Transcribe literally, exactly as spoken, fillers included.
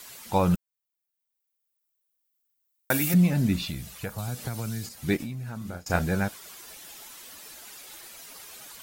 قانون علیه می اندیشید که خواهد توانست به این هم بسنده نکند.